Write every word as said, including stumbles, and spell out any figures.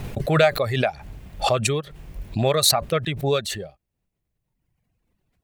କୁକୁଡ଼ା କହିଲା, ହଜୁର, ମୋର ସାତଟି ପୁଅ ଝିଅ।